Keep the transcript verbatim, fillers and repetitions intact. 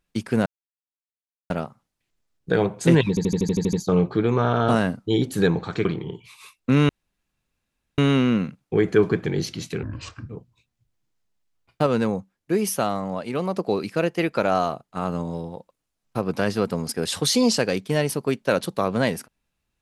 行くなら。だから常え、にその車はい。にいつでもかけるにうん、うん。置いておくっていうのを意識してるんですけど。多分でも、ルイさんはいろんなとこ行かれてるから、あの、多分大丈夫だと思うんですけど、初心者がいきなりそこ行ったらちょっと危ないですか